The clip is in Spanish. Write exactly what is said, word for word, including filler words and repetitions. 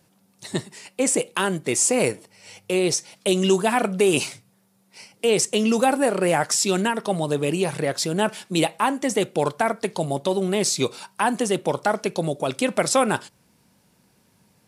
Ese antesed es en lugar de... Es, en lugar de reaccionar como deberías reaccionar, mira, antes de portarte como todo un necio, antes de portarte como cualquier persona,